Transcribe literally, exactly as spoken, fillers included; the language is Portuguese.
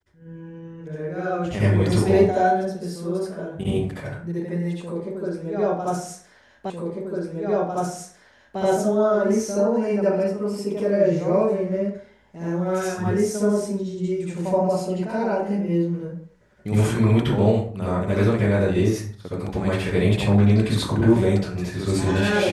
Hum, legal, É tipo, muito bom. respeitar, né, as pessoas, cara. Sim, cara. Independente de qualquer coisa. Legal, passa, de qualquer coisa. Legal, passa, passa uma lição, né, ainda mais pra você que era jovem, né? É uma, uma Sim. lição, assim, de, de, de formação de caráter mesmo, né? E um filme muito bom, na, na mesma pegada desse, só que um pouco mais diferente, é um menino que descobriu o vento. Não sei se você já assistiu.